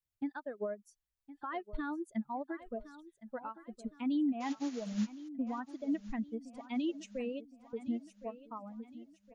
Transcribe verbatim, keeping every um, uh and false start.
In other words, five pounds and Oliver Twist were offered to any man or woman who wanted an apprentice to any trade, business, or calling.